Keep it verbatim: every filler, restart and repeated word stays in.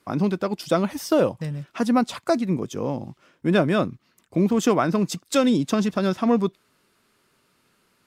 완성됐다고 주장을 했어요. 네네. 하지만 착각인 거죠. 왜냐하면 공소시효 완성 직전인 이천십사 년 삼월부터